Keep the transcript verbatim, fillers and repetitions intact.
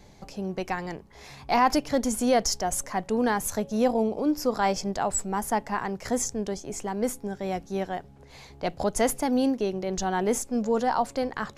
begangen. Er hatte kritisiert, dass Kadunas Regierung unzureichend auf Massaker an Christen durch Islamisten reagiere. Der Prozesstermin gegen den Journalisten wurde auf den achten